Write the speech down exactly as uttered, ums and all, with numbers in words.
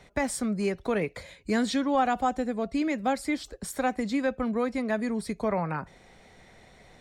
pesëmbëdhjetë korrik. Janë zgjeruar afatet e votimit varësisht strategjive për mbrojtje nga virusi korona.